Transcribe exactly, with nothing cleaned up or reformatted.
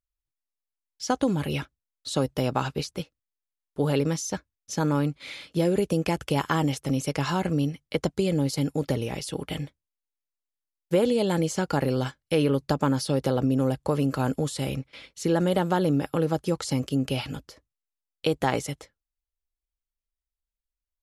Satu-Maria, soittaja vahvisti. Puhelimessa, sanoin, ja yritin kätkeä äänestäni sekä harmin että pienoisen uteliaisuuden. Veljelläni Sakarilla ei ollut tapana soitella minulle kovinkaan usein, sillä meidän välimme olivat jokseenkin kehnot. Etäiset.